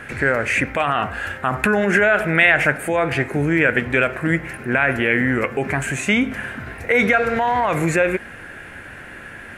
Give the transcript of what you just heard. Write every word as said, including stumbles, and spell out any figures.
que je ne suis pas un, un plongeur, mais à chaque fois que j'ai couru avec de la pluie, là, il n'y a eu aucun souci. Également, vous avez